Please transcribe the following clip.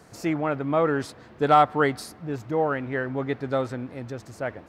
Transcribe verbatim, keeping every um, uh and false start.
See one of the motors that operates this door in here, and we'll get to those in, in just a second.